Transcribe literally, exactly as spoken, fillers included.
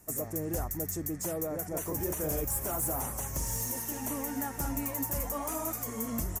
Za ten rap na ciebie działa jak na kobietę ekstaza. Jestem wolna, pamiętaj o tym.